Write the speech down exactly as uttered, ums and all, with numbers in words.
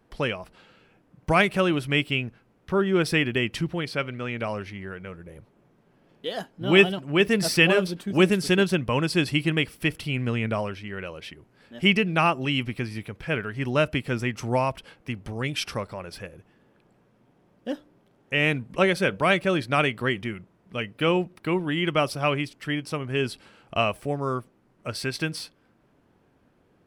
playoff. Brian Kelly was making, per U S A Today, two point seven million dollars a year at Notre Dame. Yeah, no, with I know. with incentives, with incentives and bonuses, he can make fifteen million dollars a year at L S U. Yeah. He did not leave because he's a competitor. He left because they dropped the Brinks truck on his head. Yeah. And like I said, Brian Kelly's not a great dude. Like, go go read about how he's treated some of his uh, former assistants.